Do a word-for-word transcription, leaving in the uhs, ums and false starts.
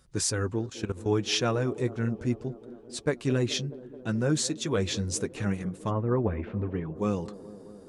The cerebral should avoid shallow, ignorant people, speculation, and those situations that carry him farther away from the real world.